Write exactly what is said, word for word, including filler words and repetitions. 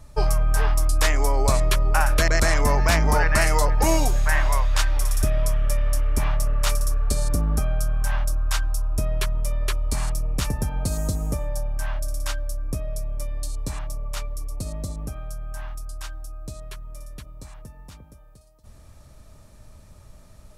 Bang roll up. Bang bang roll, bang roll, bang roll. Ooh. Bang roll.